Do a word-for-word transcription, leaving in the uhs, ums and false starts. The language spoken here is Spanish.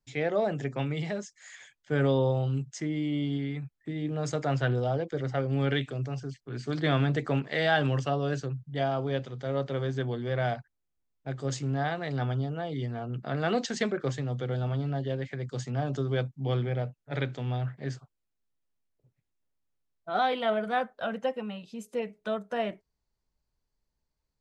ligero, entre comillas, pero mm, sí, sí, no está tan saludable, pero sabe muy rico. Entonces, pues últimamente com- he almorzado eso. Ya voy a tratar otra vez de volver a, a cocinar en la mañana y en la, en la noche siempre cocino, pero en la mañana ya dejé de cocinar, entonces voy a volver a, a retomar eso. Ay, la verdad, ahorita que me dijiste torta de